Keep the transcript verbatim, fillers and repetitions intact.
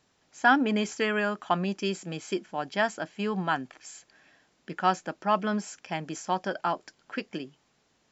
Some ministerial committees may sit for just a few months because the problems can be sorted out quickly